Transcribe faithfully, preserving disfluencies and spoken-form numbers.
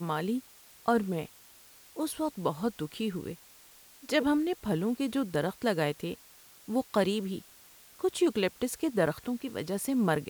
مالی اور میں اس وقت بہت دکھی ہوئے جب ہم نے پھلوں کے جو درخت لگائے تھے وہ قریب ہی کچھ یوکلپٹس کے درختوں کی وجہ سے مر گئے۔